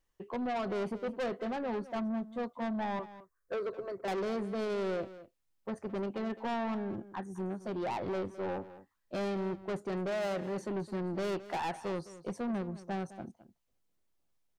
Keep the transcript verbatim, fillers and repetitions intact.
como de ese tipo de temas. Me gusta mucho como los documentales de, pues que tienen que ver con asesinos seriales o en cuestión de resolución de casos. Eso me gusta bastante.